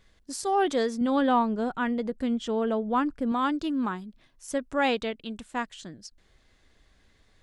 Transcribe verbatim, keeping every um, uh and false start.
The soldiers, no longer under the control of one commanding mind, separated into factions.